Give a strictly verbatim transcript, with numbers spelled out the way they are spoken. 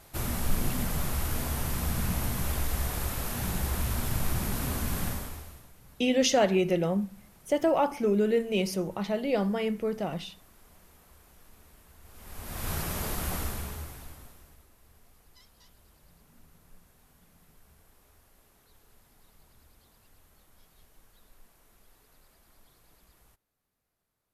Ilu xahar jgħidilhom setgħu qatlulu lil niesu għax għalihom ma jimpurtax.